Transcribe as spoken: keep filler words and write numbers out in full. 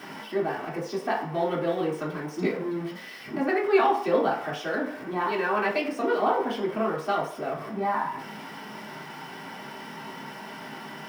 hear that. Like, it's just that vulnerability sometimes too. Mm-hmm. Because I think we all feel that pressure. Yeah. You know, and I think some of a lot of pressure we put on ourselves, so. Yeah.